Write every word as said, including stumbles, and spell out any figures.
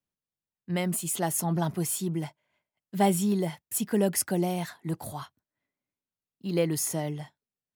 Même si cela semble impossible, Vasile, psychologue scolaire, le croit. Il est le seul.